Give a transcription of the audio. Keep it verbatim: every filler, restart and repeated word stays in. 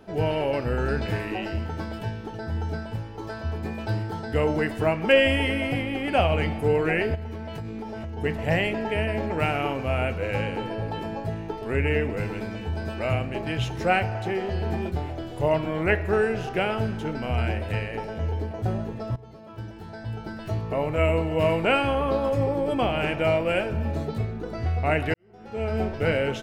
want her name. Go away from me, darling Corey. Quit hanging around my bed. Pretty women round me distracted. Corn liquor's gone to my head. Oh no, oh no, my darling, I do the best